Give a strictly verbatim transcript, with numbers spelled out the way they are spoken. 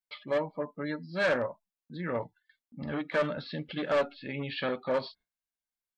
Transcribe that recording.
flow for period zero. zero. We can simply add initial cost